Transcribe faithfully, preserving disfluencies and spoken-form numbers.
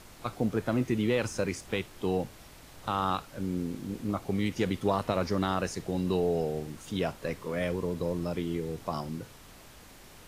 completamente diversa rispetto a um, una community abituata a ragionare secondo fiat, ecco, euro, dollari o pound.